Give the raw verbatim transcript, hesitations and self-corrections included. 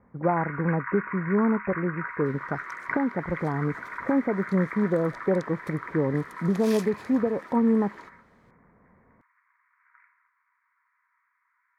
Guardo una decisione per l'esistenza, senza proclami, senza definitive e austere costrizioni. Bisogna decidere ogni mattina.